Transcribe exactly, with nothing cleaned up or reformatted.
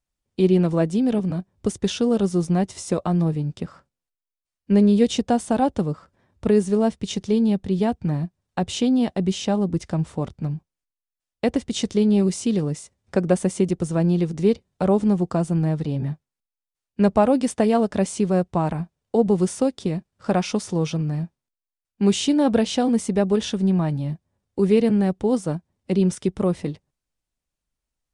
Ирина Владимировна поспешила разузнать все о новеньких. На нее чета Саратовых произвела впечатление приятное, общение обещало быть комфортным. Это впечатление усилилось, когда соседи позвонили в дверь ровно в указанное время. На пороге стояла красивая пара, оба высокие, хорошо сложенные. Мужчина обращал на себя больше внимания, уверенная поза, римский профиль.